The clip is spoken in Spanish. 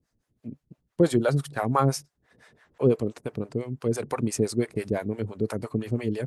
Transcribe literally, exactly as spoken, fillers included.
Pues yo las escuchaba más, o de pronto de pronto puede ser por mi sesgo de que ya no me junto tanto con mi familia,